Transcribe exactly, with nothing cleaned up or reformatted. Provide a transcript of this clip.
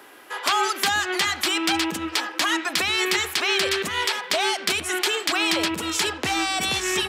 Hold up, now dip it. Poppin' bands and spin it. Bad bitches keep winning. She bad and she